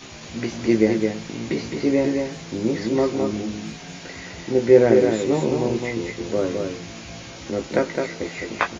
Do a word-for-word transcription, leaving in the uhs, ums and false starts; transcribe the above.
Без тебя, без тебя не смогу. Набираю, снова молчу, бывает, но так так хочу.